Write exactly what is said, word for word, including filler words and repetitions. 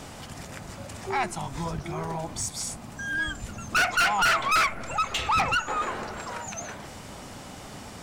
That's all good, girl. Psst, psst. Oh.